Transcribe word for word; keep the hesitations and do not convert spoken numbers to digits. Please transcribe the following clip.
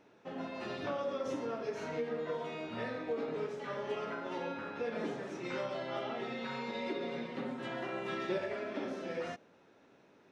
Todo está desierto, el pueblo está muerto de necesidad.